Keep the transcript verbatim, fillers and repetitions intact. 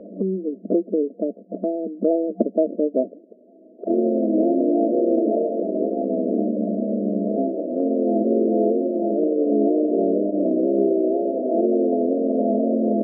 and speakers such Tom Brilliant Professor West.